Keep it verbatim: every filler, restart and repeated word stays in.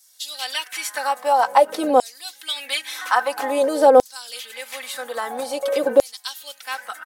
Bonjour à l'artiste rappeur Hakim Le Plan B. Avec lui, nous allons parler de l'évolution de la musique urbaine Afro-Trap